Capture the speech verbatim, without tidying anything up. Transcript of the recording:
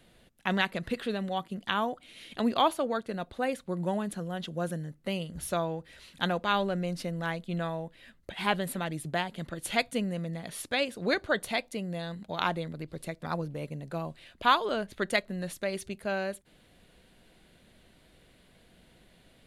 I mean, I can picture them walking out. And we also worked in a place where going to lunch wasn't a thing. So I know Paola mentioned, like, you know, having somebody's back and protecting them in that space. We're protecting them. Well, I didn't really protect them. I was begging to go. Paola's protecting the space because